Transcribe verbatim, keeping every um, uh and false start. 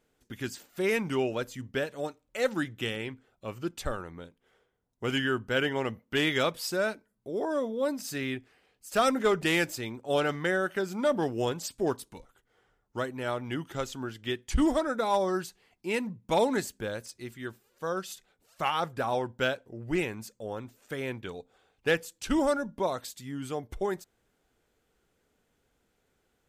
Because FanDuel lets you bet on every game of the tournament. Whether you're betting on a big upset or a one seed, it's time to go dancing on America's number one sportsbook. Right now, new customers get two hundred dollars in bonus bets if your first five dollars bet wins on FanDuel. That's two hundred bucks to use on points.